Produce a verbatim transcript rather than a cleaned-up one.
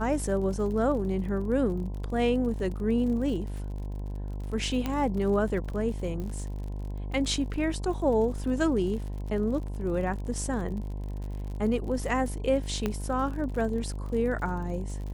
Liza was alone in her room playing with a green leaf, for she had no other playthings, and she pierced a hole through the leaf and looked through it at the sun, and it was as if she saw her brother's clear eyes